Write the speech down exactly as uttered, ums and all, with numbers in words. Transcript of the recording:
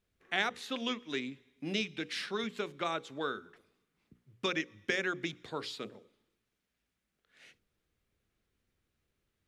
absolutely need the truth of God's word, but it better be personal.